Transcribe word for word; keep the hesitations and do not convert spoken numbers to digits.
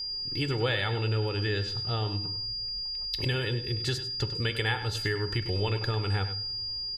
either way, I want to know what it is. Um, you know, and, and just to make an atmosphere where people want to come and have